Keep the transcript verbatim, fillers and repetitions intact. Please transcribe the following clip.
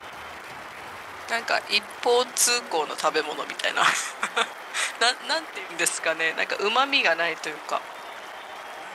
なんか一方通行の食べ物みたいなな、なんて言うんですかね、なんか旨味がないというか。